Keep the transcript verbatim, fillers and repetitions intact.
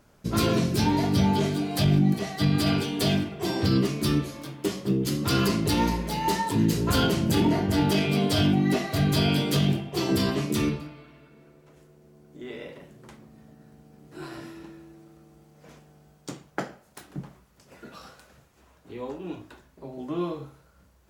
İyi oldu mu? Oldu.